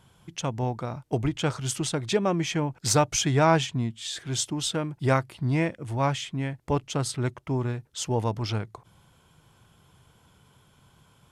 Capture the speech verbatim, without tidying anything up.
oblicza Boga, oblicza Chrystusa, gdzie mamy się zaprzyjaźnić z Chrystusem, jak nie właśnie podczas lektury Słowa Bożego.